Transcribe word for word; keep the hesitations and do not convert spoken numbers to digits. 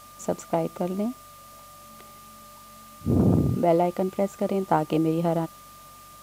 subscribe कर लें, bell icon press करें ताकि मेरी हर